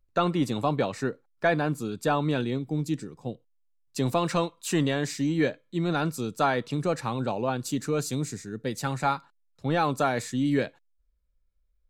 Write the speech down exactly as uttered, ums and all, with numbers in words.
当地警方表示，该男子将面临攻击指控。警方称，去年十一月，一名男子在停车场扰乱汽车行驶时被枪杀，同样在十一月，